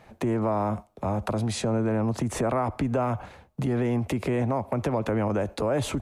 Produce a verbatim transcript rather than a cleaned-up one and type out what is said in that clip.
permetteva la trasmissione delle notizie rapida di eventi che, no, quante volte abbiamo detto è successo